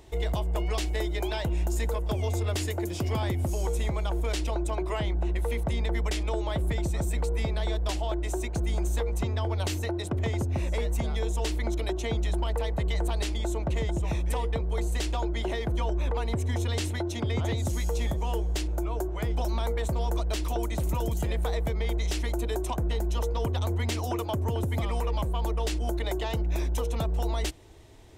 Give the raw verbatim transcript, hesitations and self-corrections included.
Get off the block day and night. Sick of the hustle, I'm sick of the strive. Fourteen when I first jumped on grime. In fifteen everybody know my face. At sixteen I had the hardest. Sixteen, seventeen now when I set this pace. Eighteen years old, things gonna change. It's my time to get time to need some cake. Tell them boys sit down, behave. Yo, my name's Crucial, ain't switching lanes, ain't switching road. No way. But man best know I got the coldest flows. And if I ever made it straight to the top, then just know that I'm bringing all of my bros, bringing all of my fam. I don't walk in a gang. Just trying to put my